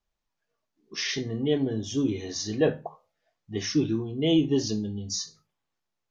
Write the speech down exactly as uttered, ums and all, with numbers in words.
Uccen-nni amenzu yehzel akk, d acu d winna i d azmel-nsen.